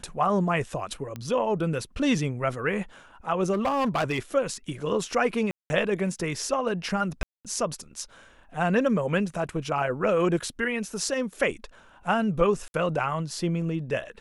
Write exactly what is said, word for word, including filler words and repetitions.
While my thoughts were absorbed in this pleasing reverie, I was alarmed by the first eagle striking its head against a solid transparent substance, and in a moment that which I rode experienced the same fate, and both fell down seemingly dead.